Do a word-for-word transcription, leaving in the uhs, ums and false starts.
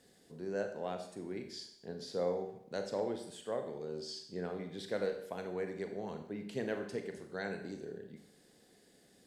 We'll do that the last two weeks. And so that's always the struggle is, you know, you just got to find a way to get one. But you can never take it for granted either. You